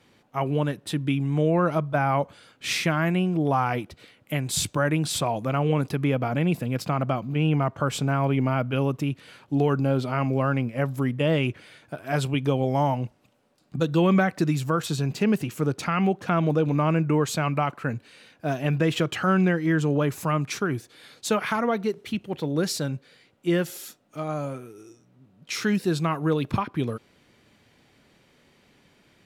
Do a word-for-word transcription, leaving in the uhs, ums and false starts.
I want it to be more about shining light and spreading salt than I want it to be about anything. It's not about me, my personality, my ability. Lord knows I'm learning every day as we go along. But going back to these verses in Timothy, for the time will come when they will not endure sound doctrine, uh, and they shall turn their ears away from truth. So how do I get people to listen if uh, truth is not really popular?